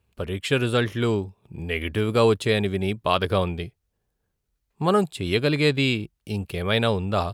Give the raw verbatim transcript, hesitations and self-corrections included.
పరీక్ష రిజల్ట్లు నెగెటివ్గా వచ్చాయని విని బాధగా ఉంది. మనం చెయ్యగలిగేది ఇంకేమైనా ఉందా?